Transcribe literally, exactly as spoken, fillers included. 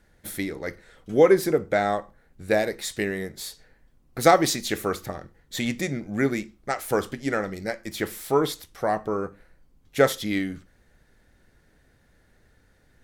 feel? Like, what is it about that experience? Because obviously it's your first time. So you didn't really, not first, but you know what I mean? That it's your first proper, just you.